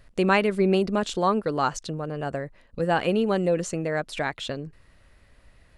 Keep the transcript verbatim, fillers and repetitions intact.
they might have remained much longer lost in one another, without anyone noticing their abstraction.